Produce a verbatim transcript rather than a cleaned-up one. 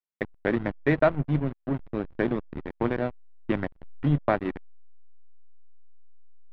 Experimenté tan vivo impulso de celos y de cólera que me sentí pálido.